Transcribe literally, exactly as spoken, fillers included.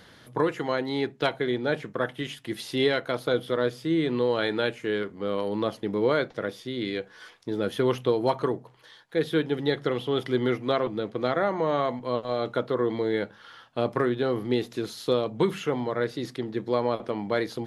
Впрочем, они так или иначе практически все касаются России, ну а иначе у нас не бывает России, не знаю, всего, что вокруг. Сегодня в некотором смысле международная панорама, которую мы проведем вместе с бывшим российским дипломатом Борисом